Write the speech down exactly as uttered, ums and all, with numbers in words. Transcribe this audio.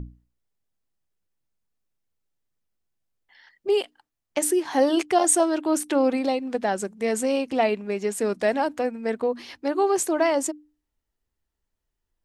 नहीं, ऐसी हल्का सा मेरे को स्टोरी लाइन बता सकते हैं, ऐसे एक लाइन में जैसे होता है ना, तो मेरे को मेरे को बस थोड़ा ऐसे